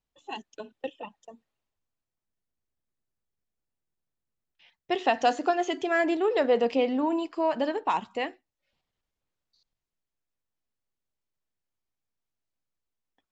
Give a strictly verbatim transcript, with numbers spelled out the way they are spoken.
Perfetto, perfetto. Perfetto, la seconda settimana di luglio vedo che è l'unico... Da dove parte?